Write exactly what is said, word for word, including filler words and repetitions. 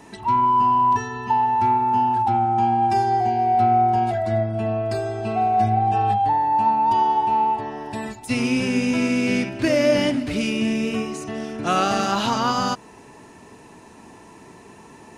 Deep in peace.